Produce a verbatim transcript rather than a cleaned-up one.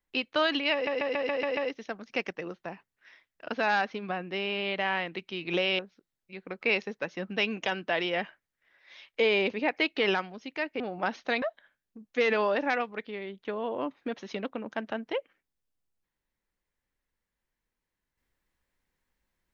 Y todo el día es esa música que te gusta. O sea, Sin Bandera, Enrique Iglesias. Yo creo que esa estación te encantaría. Eh, fíjate que la música que es como más tranquila, pero es raro porque yo me obsesiono con un cantante